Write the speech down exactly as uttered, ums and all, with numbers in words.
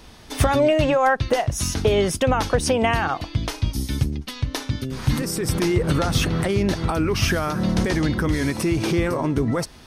From New York, this is Democracy Now! This is the Ras Ain Alusha Bedouin community here on the west